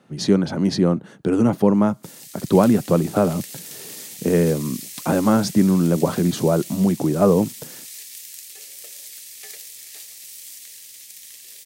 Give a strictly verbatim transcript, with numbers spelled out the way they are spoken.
misiones a misión, pero de una forma actual y actualizada. Eh, además tiene un lenguaje visual muy cuidado.